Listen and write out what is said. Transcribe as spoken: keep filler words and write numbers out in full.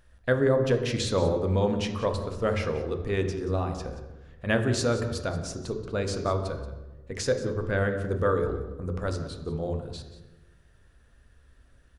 Every object she saw the moment she crossed the threshold appeared to delight her, and every circumstance that took place about her, except the preparing for the burial and the presence of the mourners.